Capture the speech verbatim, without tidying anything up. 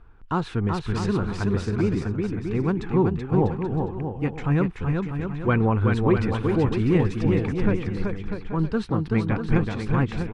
As for Miss Priscilla and Miss Amelia, they went home awed, yet triumphant. When one has waited forty years to make a purchase, one does not make that purchase lightly.